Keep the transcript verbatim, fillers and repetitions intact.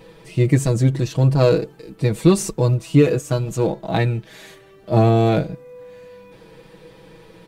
hier geht es dann südlich runter den Fluss und hier ist dann so ein äh,